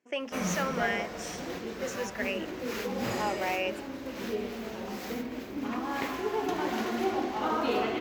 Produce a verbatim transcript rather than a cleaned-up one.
Thank you so much. This was great. All right.